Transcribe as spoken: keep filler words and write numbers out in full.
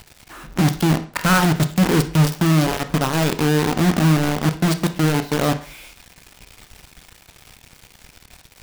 måske har en forstyrret spisning, eller er på vej øh, ind i en spiseforstyrrelse, og